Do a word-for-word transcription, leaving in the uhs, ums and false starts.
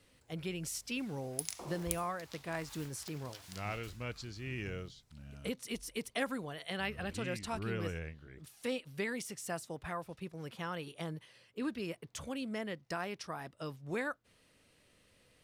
and getting steamrolled than they are at the guys doing the steamroll. Not as much as he is. Yeah. It's it's it's everyone. And I and I told you I was talking really with angry. Fa- very successful, powerful people in the county, and it would be a twenty minute diatribe of where